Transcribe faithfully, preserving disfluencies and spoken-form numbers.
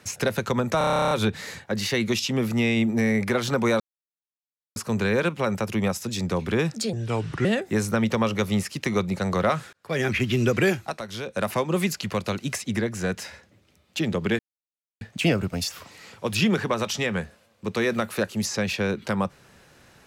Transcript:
strefę komentarzy, a dzisiaj gościmy w niej Grażynę Bojarską-Drejer, Planeta Trójmiasto. Dzień dobry. Dzień dobry. Jest z nami Tomasz Gawliński, Tygodnik Angora. Kłaniam się, dzień dobry. A także Rafał Mrowicki, portal X Y Z. Dzień dobry. Dzień dobry Państwu. Od zimy chyba zaczniemy, bo to jednak w jakimś sensie temat